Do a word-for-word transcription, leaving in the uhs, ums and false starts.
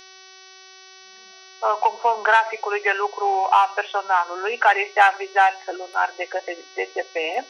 conform graficului de lucru a personalului, care este avizat lunar de către D S P.